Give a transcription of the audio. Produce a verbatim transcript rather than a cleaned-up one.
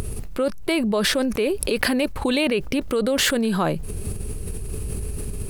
প্রত্যেক বসন্তে এখানে ফুলের একটি প্রদর্শনী হয়।